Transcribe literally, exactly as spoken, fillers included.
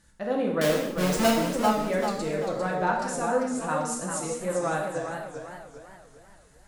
At any rate, there was nothing left here to do but ride back to Savareen's house and see if he had arrived there.